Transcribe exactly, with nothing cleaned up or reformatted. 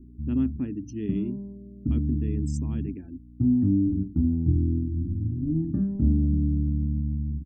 Then I play the G, open D and slide again.